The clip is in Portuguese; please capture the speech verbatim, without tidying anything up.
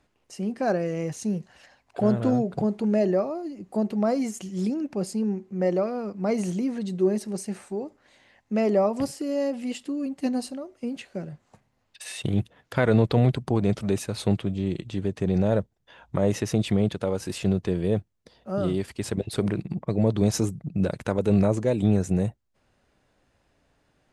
Sim, cara, é assim, quanto Caraca. quanto melhor, quanto mais limpo assim, melhor, mais livre de doença você for, melhor você é visto internacionalmente, cara. Sim. Cara, eu não tô muito por dentro desse assunto de, de veterinária, mas recentemente eu tava assistindo T V e aí Ah, eu fiquei sabendo sobre algumas doenças da- que tava dando nas galinhas, né?